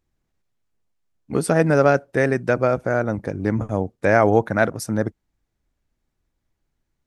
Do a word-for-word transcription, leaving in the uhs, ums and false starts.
وصاحبنا ده بقى التالت ده بقى فعلا كلمها وبتاع، وهو كان عارف اصلا ان هي